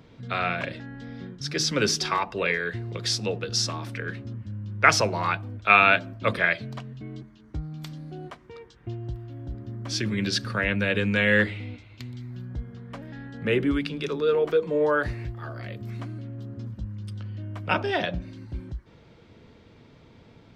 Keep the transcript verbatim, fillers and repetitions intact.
Uh, let's get some of this top layer. Looks a little bit softer. That's a lot. Uh, okay. See if we can just cram that in there. Maybe we can get a little bit more. All right. Not bad.